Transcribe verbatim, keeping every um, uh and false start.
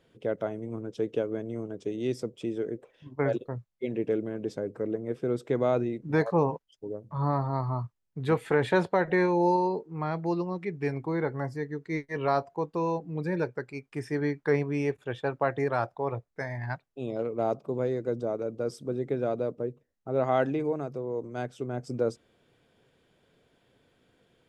क्या टाइमिंग होना चाहिए, क्या वेन्यू होना चाहिए, ये सब चीज़ एक पहले बिल्कुल। इन डिटेल में डिसाइड कर लेंगे, फिर उसके बाद ही देखो, होगा। हाँ हाँ हाँ, जो फ्रेशर्स पार्टी है वो मैं बोलूंगा कि दिन को ही रखना चाहिए, क्योंकि रात को तो मुझे नहीं लगता कि किसी भी कहीं भी ये फ्रेशर पार्टी रात को रखते हैं यार। नहीं यार, रात को भाई अगर ज़्यादा दस बजे के ज़्यादा भाई, अगर हार्डली हो ना तो मैक्स टू मैक्स दस।